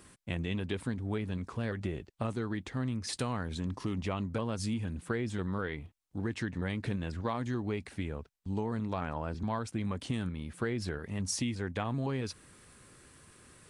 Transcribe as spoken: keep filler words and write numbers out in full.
and in a different way than Claire did. Other returning stars include John Bell as Ethan Fraser Murray, Richard Rankin as Roger Wakefield, Lauren Lyle as Marcy McKimmie Fraser, and Caesar Damoy as